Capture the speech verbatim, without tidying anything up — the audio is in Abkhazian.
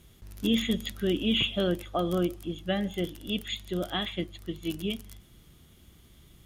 Ихьӡқәа ишәҳәалак ҟалоит, избанзар, иԥшӡоу ахьӡқәа зегьы